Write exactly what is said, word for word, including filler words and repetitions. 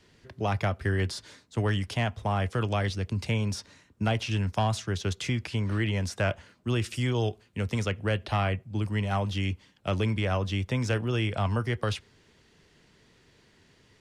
blackout periods, so where you can't apply fertilizer that contains nitrogen and phosphorus, those two key ingredients that really fuel, you know, things like red tide, blue-green algae, uh, Lingby algae, things that really uh, murky up our